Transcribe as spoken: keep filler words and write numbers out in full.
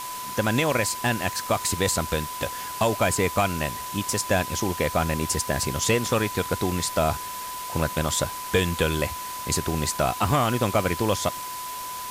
Tämä Neores N X kaksi vessanpönttö aukaisee kannen itsestään ja sulkee kannen itsestään. Siinä on sensorit, jotka tunnistaa, kun olet menossa pöntölle, niin se tunnistaa, ahaa, nyt on kaveri tulossa.